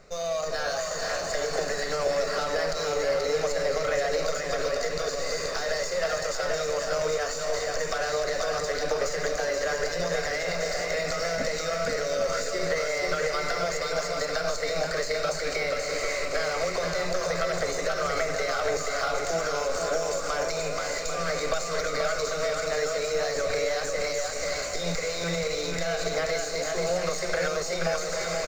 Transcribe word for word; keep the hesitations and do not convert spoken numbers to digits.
Siempre lo decimos.